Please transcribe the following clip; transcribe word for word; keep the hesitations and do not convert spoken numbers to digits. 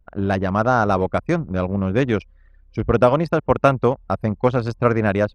la llamada a la vocación de algunos de ellos. Sus protagonistas, por tanto, hacen cosas extraordinarias